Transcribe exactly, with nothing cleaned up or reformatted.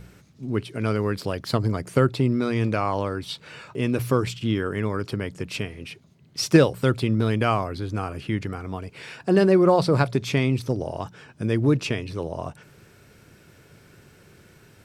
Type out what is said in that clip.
which in other words, like something like thirteen million dollars in the first year in order to make the change. Still, thirteen million dollars is not a huge amount of money. And then they would also have to change the law, and they would change the law.